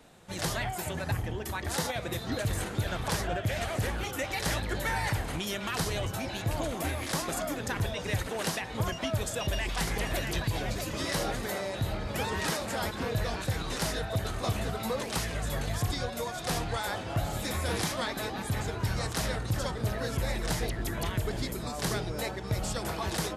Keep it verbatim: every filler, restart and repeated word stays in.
So that I can look like I swear, but if you ever see me in a fight with a bear, hit me, nigga, help the bear. Me and my whales, we be cool, nigga. But see, you the type of nigga that's going in the back room and beat yourself and act like you're gonna get it. Yeah, man. Cause a real tycoon don't take this shit from the club to the moon. Still North Star ride, six hundred striking, some B S Jerry choking the wrist and the finger. But keep it loose around the neck and make sure I'm